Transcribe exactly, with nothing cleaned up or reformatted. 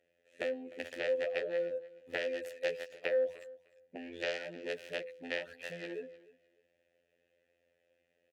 Denn ich glaube aber, weil es echt auch einen Lerneffekt macht viel.